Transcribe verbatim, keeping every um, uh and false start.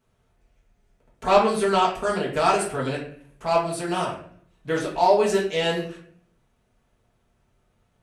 Problems are not permanent. God is permanent. Problems are not. There's always an end